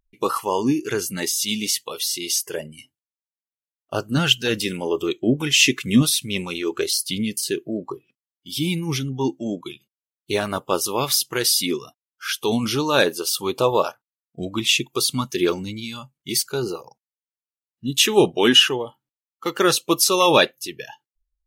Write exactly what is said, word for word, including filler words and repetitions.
Похвалы разносились по всей стране. Однажды один молодой угольщик нес мимо ее гостиницы уголь. Ей нужен был уголь, и она, позвав, спросила, что он желает за свой товар. Угольщик посмотрел на нее и сказал: «Ничего большего, как раз поцеловать тебя».